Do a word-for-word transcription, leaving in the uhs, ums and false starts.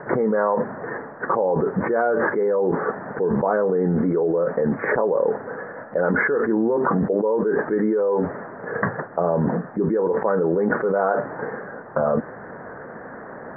came out. It's called Jazz Scales for Violin, Viola, and Cello. And I'm sure if you look below this video, um, you'll be able to find a link for that. Um,